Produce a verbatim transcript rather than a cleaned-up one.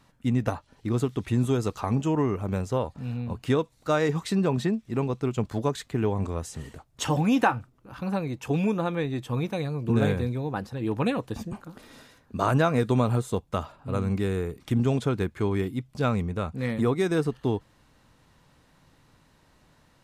인이다. 이것을 또 빈소에서 강조를 하면서 음. 어, 기업가의 혁신 정신 이런 것들을 좀 부각시키려고 한 것 같습니다. 정의당 항상 이제 조문하면 이제 정의당이 항상 논란이 네. 되는 경우가 많잖아요. 이번에는 어땠습니까? 마냥 애도만 할 수 없다라는 음. 게 김종철 대표의 입장입니다. 네. 여기에 대해서 또